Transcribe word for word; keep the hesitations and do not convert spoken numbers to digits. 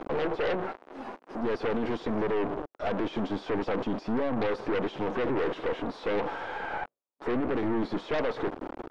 Hello, Sam. Yeah, so an interesting little addition to server-side G T M was the addition of regular expressions. So for anybody who uses JavaScript,